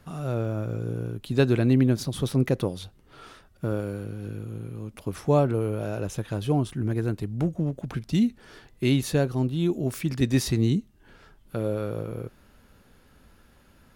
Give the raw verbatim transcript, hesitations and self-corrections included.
euh, qui date de l'année mille neuf cent soixante-quatorze. Euh, autrefois, le, à sa création, le magasin était beaucoup, beaucoup plus petit et il s'est agrandi au fil des décennies. Euh,